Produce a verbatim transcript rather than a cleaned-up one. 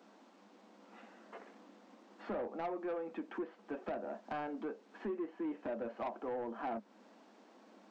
So, now we're going to twist the feather, and C D C feathers after all have